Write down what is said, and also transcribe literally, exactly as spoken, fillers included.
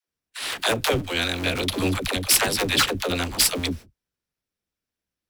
Hát több olyan emberről tudunk, akinek a szerződését például nem hosszabbít.